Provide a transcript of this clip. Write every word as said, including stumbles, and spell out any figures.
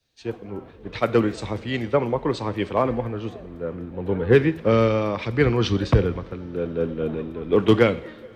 شايف انه الاتحاد الدولي للصحفيين يضمن مع كل الصحفيين في العالم، واحنا جزء من المنظومه هذه. أه حبينا نوجه رساله مثلا لاردوغان